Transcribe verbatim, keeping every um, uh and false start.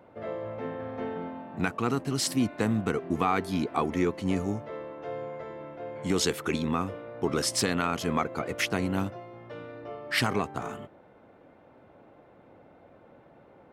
Nakladatelství Tembr uvádí audioknihu Josef Klíma podle scénáře Marka Epsteina Šarlatán.